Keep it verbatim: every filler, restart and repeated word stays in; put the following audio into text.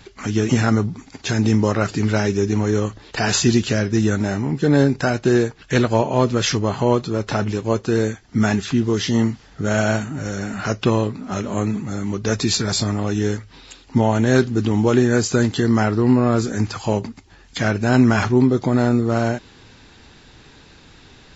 اگر این همه چندین بار رفتیم رأی دادیم آیا تأثیری کرده یا نه. ممکنه تحت القاءات و شبهات و تبلیغات منفی باشیم و حتی الان مدتی است رسانه‌های معاند به دنبال این هستن که مردم را از انتخاب کردن محروم بکنن و